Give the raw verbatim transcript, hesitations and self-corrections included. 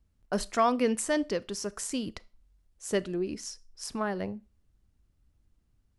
"A strong incentive to succeed," said Louise, smiling.